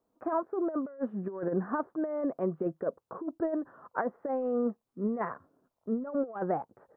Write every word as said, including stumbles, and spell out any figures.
Council members Jordan Huffman and Jacob Coupin are saying, nah, no more of that.